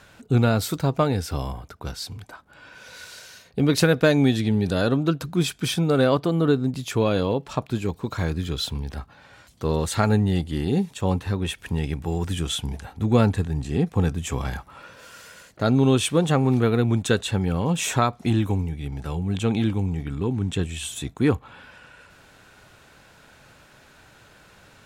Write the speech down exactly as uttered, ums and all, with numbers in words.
은하수 다방에서 듣고 왔습니다. 임백천의 백뮤직입니다. 여러분들 듣고 싶으신 노래 어떤 노래든지 좋아요. 팝도 좋고 가요도 좋습니다. 또 사는 얘기, 저한테 하고 싶은 얘기 모두 좋습니다. 누구한테든지 보내도 좋아요. 단문 오십 원, 장문 백 원의 문자 참여 샵 일공육일입니다. 우물정 일공육일로 문자 주실 수 있고요.